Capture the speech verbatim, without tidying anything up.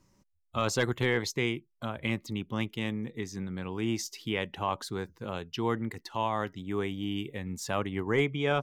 Uh, Secretary of State uh, Antony Blinken is in the Middle East. He had talks with uh, Jordan, Qatar, the U A E, and Saudi Arabia.